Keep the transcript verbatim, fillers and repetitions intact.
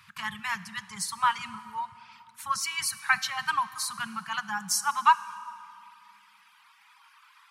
marka arrimaha dibadda ee Soomaaliya marwo Foosiye Yusuf Xaaji Aadan oo ku sugan magaalada Addis Ababa